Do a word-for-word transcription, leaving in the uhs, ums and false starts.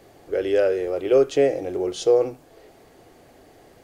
localidad de Bariloche, en el Bolsón.